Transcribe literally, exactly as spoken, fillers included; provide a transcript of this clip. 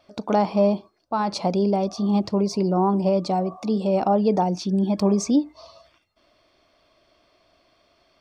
टुकड़ा है, पांच हरी इलायची हैं, थोड़ी सी लौंग है, जावित्री है और ये दालचीनी है थोड़ी सी।